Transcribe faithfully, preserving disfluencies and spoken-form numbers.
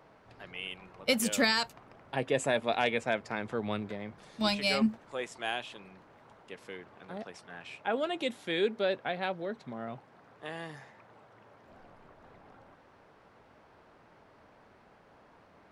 I mean, let's it's go. a trap. I guess I have. I guess I have time for one game. One you game. Go play Smash and get food, and then I, play Smash. I want to get food, but I have work tomorrow. Eh.